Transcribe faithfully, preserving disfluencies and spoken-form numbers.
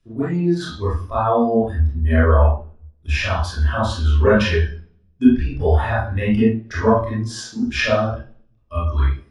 The ways were foul and narrow, the shops and houses wretched, the people half naked, drunken, slipshod, ugly.